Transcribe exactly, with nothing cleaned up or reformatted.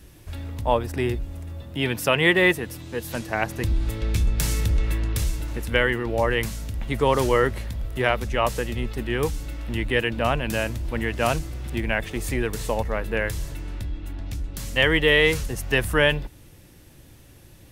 Obviously, even sunnier days, it's, it's fantastic. It's very rewarding. You go to work, you have a job that you need to do, and you get it done, and then when you're done, you can actually see the result right there. Every day is different.